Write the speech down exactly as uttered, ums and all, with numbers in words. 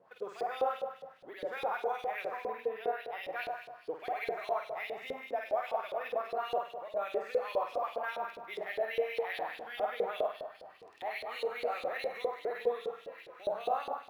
So shepherds will train backward and strong intention and cut to fight against the God. And we see that one of the first ones now, the district of Shopna is handling and has to be having her. And it will be a very good breakthrough for her